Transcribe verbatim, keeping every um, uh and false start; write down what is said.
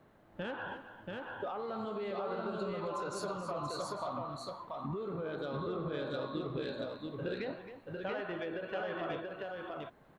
হ্যাঁ হ্যাঁ তো আল্লাহ নবী ইবাদতের জন্য বলছে সাফান সাফান সাফান দূর হয়ে যাও দূর হয়ে যাও দূর হয়ে যাও দূর এদেরকে এদের কাড়াই দিবে এদের কাড়াই দিবে এদের কাড়াই পানি